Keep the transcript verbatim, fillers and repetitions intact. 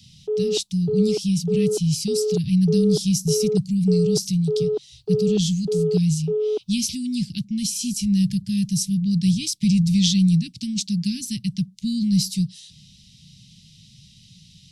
да, что у них есть братья и сестры, а иногда у них есть действительно кровные родственники, которые живут в Газе. Если у них относительная какая-то свобода есть передвижений, да, потому что Газа — это полностью